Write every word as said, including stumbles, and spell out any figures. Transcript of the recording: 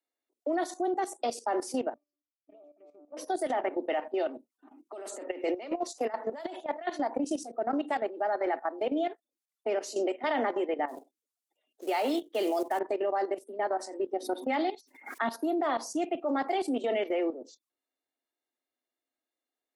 Unas cuentas expansivas, los presupuestos de la recuperación, con los que pretendemos que la ciudad deje atrás la crisis económica derivada de la pandemia, pero sin dejar a nadie de lado. De ahí que el montante global destinado a servicios sociales ascienda a siete coma tres millones de euros.